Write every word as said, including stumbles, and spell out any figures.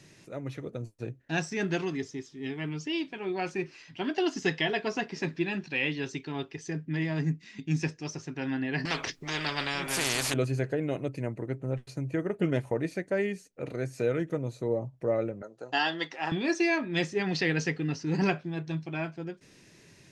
Ah, Mushoku Tensei. Ah, sí, de Rudio, sí, sí. Bueno, sí, pero igual sí. Realmente los isekai, la cosa es que se inspiran entre ellos y como que sean medio incestuosas de tal manera. No, de una manera. Sí, sí, los isekai no, no tienen por qué tener sentido. Creo que el mejor isekai es Re:Zero y Konosuba, probablemente. Ah, me- a mí me hacía, me hacía mucha gracia Konosuba la primera temporada, pero